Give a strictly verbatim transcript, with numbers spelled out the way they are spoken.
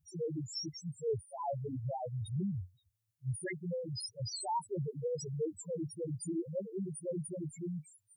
created sixty-four thousand drivers leaders. And Franklin is a software that was in late twenty twenty-two, and then into twenty twenty-three,